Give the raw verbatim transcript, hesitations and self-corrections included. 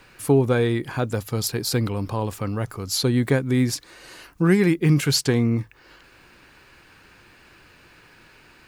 before they had their first hit single on Parlophone Records. So you get these really interesting